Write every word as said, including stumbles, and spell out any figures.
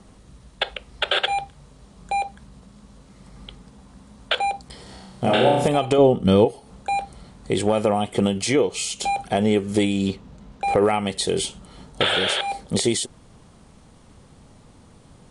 Now, one thing I don't know is whether I can adjust any of the parameters of this. You see,